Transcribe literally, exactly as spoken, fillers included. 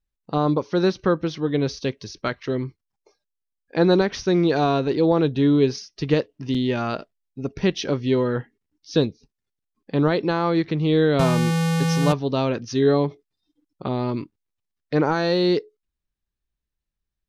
Um, but for this purpose, we're going to stick to Spectrum. And the next thing uh, that you'll want to do is to get the uh, the pitch of your synth. And right now you can hear um, it's leveled out at zero. Um, and I